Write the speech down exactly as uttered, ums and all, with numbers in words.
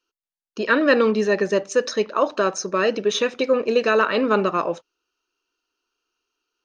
Die Anwendung dieser Gesetze trägt auch dazu bei, die Beschäftigung illegaler Einwanderer aufzunehmen.